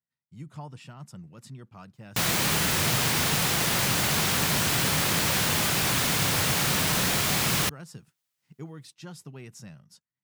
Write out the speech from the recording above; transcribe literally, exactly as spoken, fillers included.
You call the shots on what's in your podcast. Aggressive. It works just the way it sounds.